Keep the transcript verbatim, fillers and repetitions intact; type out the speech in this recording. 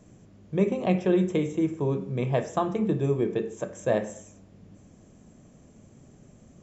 making actually tasty food may have something to do with its success